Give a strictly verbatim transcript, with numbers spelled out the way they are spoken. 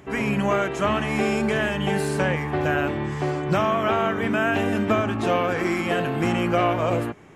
Been were drowning and you saved them. Now I remember the joy and the meaning of